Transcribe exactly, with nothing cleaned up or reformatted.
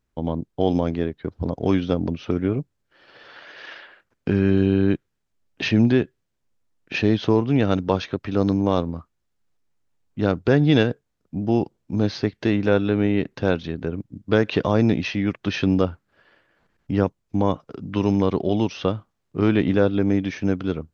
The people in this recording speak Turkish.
olman, olman gerekiyor falan. O yüzden bunu söylüyorum. Ee, Şimdi şey sordun ya hani başka planın var mı? Ya ben yine bu meslekte ilerlemeyi tercih ederim. Belki aynı işi yurt dışında yapma durumları olursa öyle ilerlemeyi düşünebilirim.